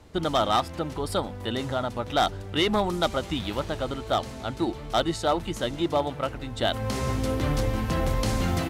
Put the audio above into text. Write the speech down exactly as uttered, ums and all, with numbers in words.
తమ రాష్ట్రం కోసం తెలంగాణ పట్ల ప్రేమ ఉన్న ప్రతి యువత కదులుతాం అంటూ హరీష్ రావుకి సంఘీభావం ప్రకటించారు.